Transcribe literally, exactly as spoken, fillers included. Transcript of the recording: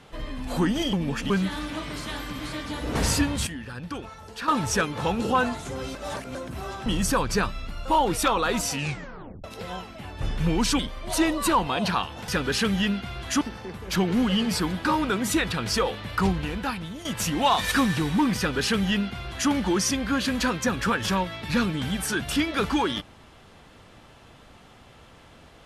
回忆我温，鲜曲燃动，畅享狂欢。迷笑将，爆笑来袭，魔术尖叫满场，响的声音。宠物英雄高能现场秀，狗年带你一起旺，更有梦想的声音。中国新歌声唱将串烧，让你一次听个过瘾。